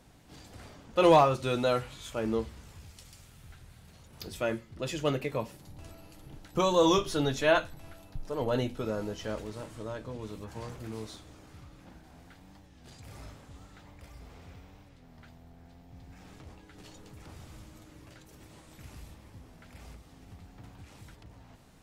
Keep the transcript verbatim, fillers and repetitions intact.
Don't know what I was doing there. It's fine though. It's fine. Let's just win the kickoff. Pull the loops in the chat. Don't know when he put that in the chat. Was that for that goal? Was it before? Who knows?